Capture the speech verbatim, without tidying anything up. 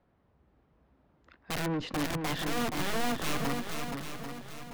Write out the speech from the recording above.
рыночные отношения.